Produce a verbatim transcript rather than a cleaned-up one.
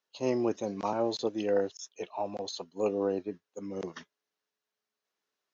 Came within miles of the Earth, it almost obliterated the Moon.